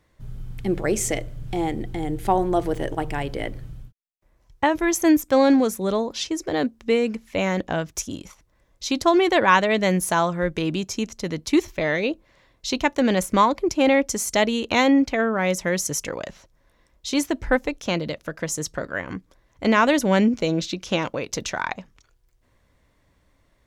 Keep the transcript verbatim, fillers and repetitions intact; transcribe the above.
embrace it and, and fall in love with it like I did. Ever since Billin was little, she's been a big fan of teeth. She told me that rather than sell her baby teeth to the tooth fairy, she kept them in a small container to study and terrorize her sister with. She's the perfect candidate for Chris's program, and now there's one thing she can't wait to try.